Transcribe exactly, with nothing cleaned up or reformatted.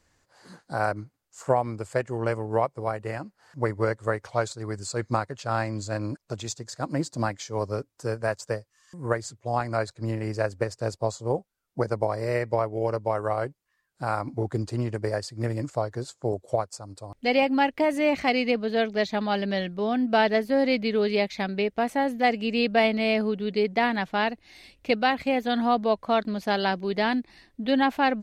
Um, from the federal level right the way down. We work very closely with the supermarket chains and logistics companies to make sure that uh, that's there, resupplying those communities as best as possible, whether by air, by water, by road. Um, will continue to be a significant focus for quite some time. در یک مرکز خرید بزرگ در شمال ملبورن بعد از ظهر دیروز یک شنبه پس از درگیری بین حدود ده نفر که برخی از آنها با کارت مسلح بودند، دو نفر